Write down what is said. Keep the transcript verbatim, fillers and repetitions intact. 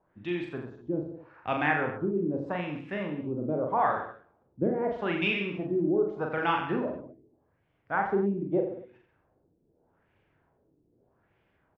deduce that it's just a matter of doing the same things with a better heart. They're actually needing to do works that they're not doing. They actually need to get